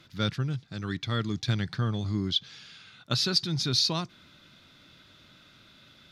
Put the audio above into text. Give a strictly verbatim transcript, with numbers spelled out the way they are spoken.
veteran and a retired lieutenant colonel whose assistance is sought.